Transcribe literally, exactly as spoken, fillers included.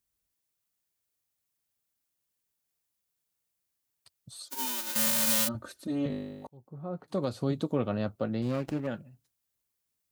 そうだな、口に告白とかそういうところかな、やっぱ恋愛系だよね。